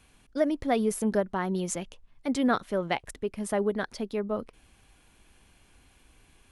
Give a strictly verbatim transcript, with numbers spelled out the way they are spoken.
Let me play you some goodbye music, and do not feel vexed because I would not take your book.